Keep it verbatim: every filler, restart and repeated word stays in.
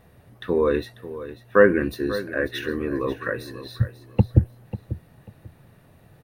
toys, toys, fragrances at extremely low prices.